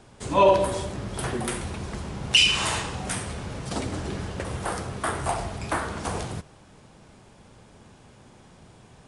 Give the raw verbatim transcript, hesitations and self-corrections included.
Smoke.